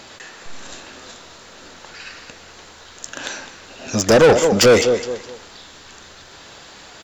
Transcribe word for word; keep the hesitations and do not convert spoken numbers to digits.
Здоров, Джой.